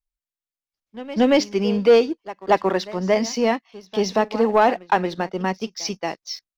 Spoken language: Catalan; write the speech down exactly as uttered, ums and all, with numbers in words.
Només tenim d'ell la correspondència que es va creuar amb els matemàtics citats.